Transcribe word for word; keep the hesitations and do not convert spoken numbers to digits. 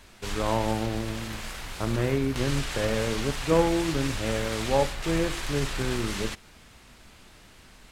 The wrong a maiden fair with golden hair walked swiftly through the